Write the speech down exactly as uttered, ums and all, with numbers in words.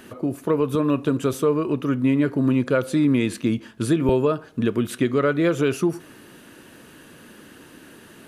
Wprowadzono tymczasowe utrudnienia komunikacji miejskiej z Lwowa dla Polskiego Radia Rzeszów.